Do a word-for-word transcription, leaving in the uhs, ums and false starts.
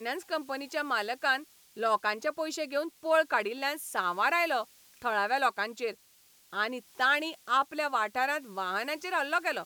Finance कंपनीच्या मालकान लोकांचे पयशे घेवन पळ काडिल्ल्यान सांवार आयलो थळाव्या लोकांचेर आनी तांणी आपल्या वाठारांत वाहनांचेर हल्लो केलो.